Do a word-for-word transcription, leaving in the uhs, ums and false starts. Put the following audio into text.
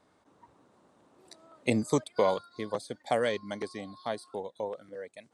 In football, he was a Parade Magazine High School All-American.